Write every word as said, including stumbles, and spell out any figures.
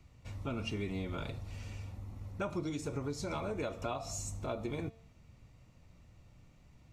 ma non ci venivi mai. Da un punto di vista professionale in realtà sta diventando